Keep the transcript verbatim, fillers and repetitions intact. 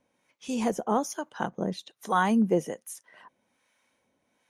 He has also published "Flying Visits".